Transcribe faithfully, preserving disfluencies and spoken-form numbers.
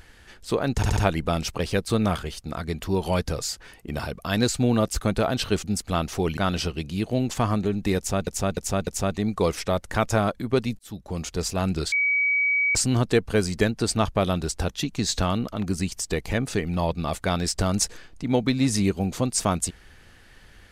So ein Taliban-Sprecher zur Nachrichtenagentur Reuters. Innerhalb eines Monats könnte ein Schriftplan vorliegen. Die afghanische Regierung verhandeln derzeit, derzeit, derzeit, derzeit im Golfstaat Katar über die Zukunft des Landes. Dessen hat der Präsident des Nachbarlandes Tadschikistan angesichts der Kämpfe im Norden Afghanistans die Mobilisierung von zwanzig